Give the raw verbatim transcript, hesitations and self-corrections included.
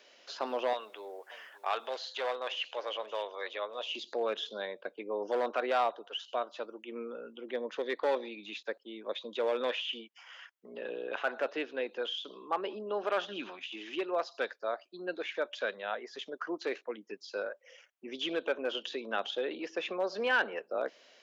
samorządu albo z działalności pozarządowej, działalności społecznej, takiego wolontariatu, też wsparcia drugim, drugiemu człowiekowi, gdzieś takiej właśnie działalności charytatywnej też, mamy inną wrażliwość w wielu aspektach, inne doświadczenia, jesteśmy krócej w polityce, widzimy pewne rzeczy inaczej i jesteśmy o zmianie, tak?